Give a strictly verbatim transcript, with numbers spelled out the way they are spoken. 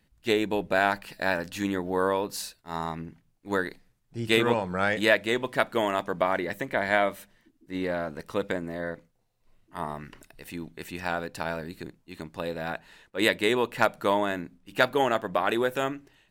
Gable back at Junior Worlds, um, where he Gable, threw him, right? Yeah, Gable kept going upper body. I think I have the uh, the clip in there. Um, if you if you have it, Tyler, you can you can play that. But yeah, Gable kept going. He kept going upper body with him,